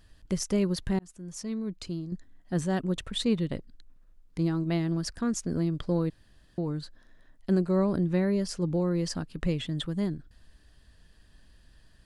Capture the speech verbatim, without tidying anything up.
This day was passed in the same routine as that which preceded it. The young man was constantly employed indoors, and the girl in various laborious occupations within.